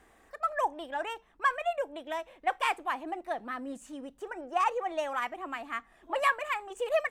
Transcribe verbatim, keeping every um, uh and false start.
ก็ต้องดุกดิกแล้วดิมันไม่ได้ดุกดิกเลยแล้วแกจะปล่อยให้มันเกิดมามีชีวิตที่มันแย่ที่มันเลวร้ายไปทำไมคะมันยังไม่ทันมีชีวิตที่มัน